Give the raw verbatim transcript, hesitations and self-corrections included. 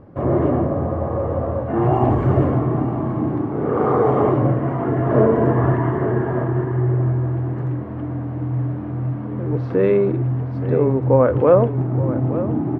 Let me see. It's doing quite well. Quite well.